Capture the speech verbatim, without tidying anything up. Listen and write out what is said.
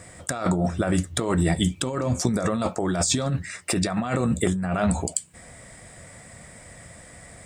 Tago, La Victoria y Toro fundaron la población que llamaron El Naranjo.